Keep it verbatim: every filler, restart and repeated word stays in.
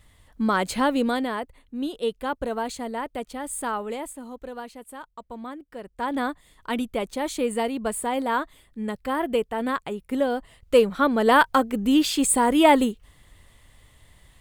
माझ्या विमानात मी एका प्रवाशाला त्याच्या सावळ्या सहप्रवाशाचा अपमान करताना आणि त्याच्या शेजारी बसायला नकार देताना ऐकलं तेव्हा मला अगदी शिसारी आली.